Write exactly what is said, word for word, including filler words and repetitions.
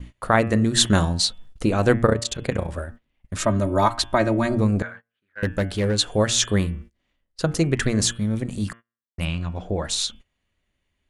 cried the new smells. The other birds took it over, and from the rocks by the Wengunga, he heard Bagheera's hoarse scream, something between the scream of an eagle and the neighing of a horse.